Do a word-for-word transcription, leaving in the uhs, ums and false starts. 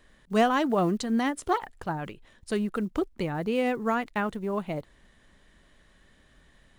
Well, I won't, and that's flat, Cloudy, so you can put the idea right out of your head.